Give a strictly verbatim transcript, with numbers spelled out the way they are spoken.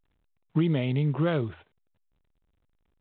remain in growth.